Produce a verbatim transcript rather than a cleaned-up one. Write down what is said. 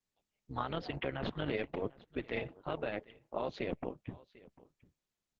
Manas International Airport with a hub at Osh Airport.